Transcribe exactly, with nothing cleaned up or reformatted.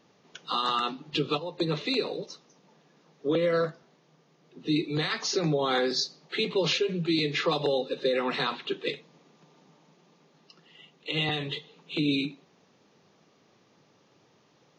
um, developing a field where the maxim was people shouldn't be in trouble if they don't have to be. And he